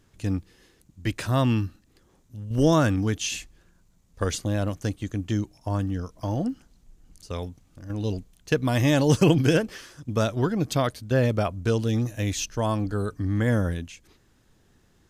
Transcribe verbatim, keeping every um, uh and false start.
can become one, which personally I don't think you can do on your own. So a little tip my hand a little bit, but we're going to talk today about building a stronger marriage.